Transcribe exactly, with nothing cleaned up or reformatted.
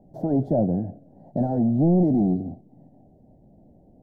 for each other and our unity